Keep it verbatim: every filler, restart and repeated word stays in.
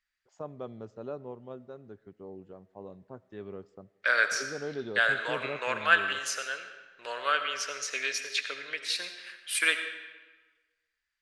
Bıraksam ben mesela normalden de kötü olacağım falan tak diye bıraksam. O Evet. yüzden öyle diyor. Yani Tak diye nor- bırakmayın normal bir diyorlar. insanın normal bir insanın seviyesine çıkabilmek için sürekli